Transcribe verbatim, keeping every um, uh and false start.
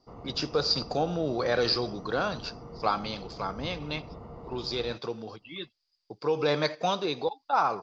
E tipo assim, como era jogo grande, Flamengo, Flamengo, né? Cruzeiro entrou mordido. O problema é quando, igual o Galo,